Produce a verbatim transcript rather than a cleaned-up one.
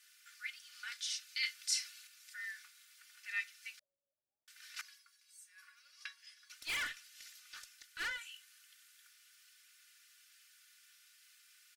pretty much it for that I can think of. So, yeah! Bye!